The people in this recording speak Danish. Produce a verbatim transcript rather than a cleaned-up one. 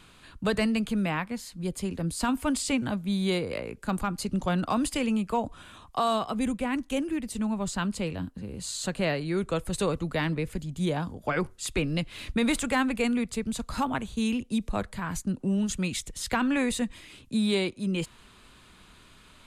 hvordan den kan mærkes. Vi har talt om samfundssind, og vi øh, kom frem til den grønne omstilling i går. Og, og vil du gerne genlytte til nogle af vores samtaler, øh, så kan jeg i øvrigt godt forstå, at du gerne vil, fordi de er røvspændende. Men hvis du gerne vil genlytte til dem, så kommer det hele i podcasten Ugens Mest Skamløse i, øh, i næste